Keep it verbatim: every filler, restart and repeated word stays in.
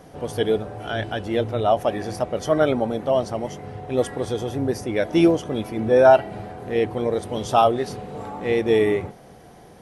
Posterior a, allí al traslado fallece esta persona. En el momento avanzamos en los procesos investigativos con el fin de dar eh, con los responsables eh, de